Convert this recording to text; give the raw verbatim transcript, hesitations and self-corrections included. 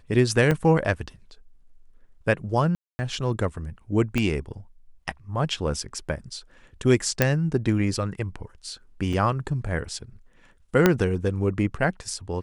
It is therefore evident that one national government would be able, at much less expense, to extend the duties on imports, beyond comparison, further than would be practicable